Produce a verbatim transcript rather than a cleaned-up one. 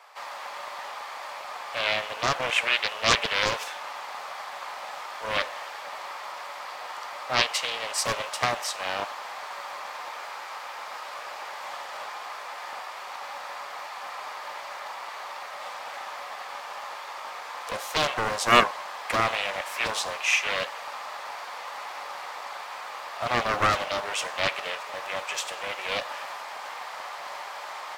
and the numbers reading negative, we're at nineteen and seven tenths now. The thunder is origami and it feels like shit. I don't know why the numbers are negative, maybe I'm just an idiot.